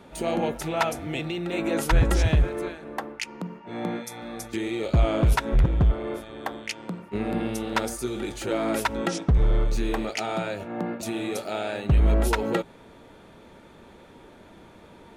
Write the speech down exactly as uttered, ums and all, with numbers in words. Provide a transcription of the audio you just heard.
twelve o'clock, many niggas waiting. G I Mm, I still they try. G my eye, G your eye, you my boy.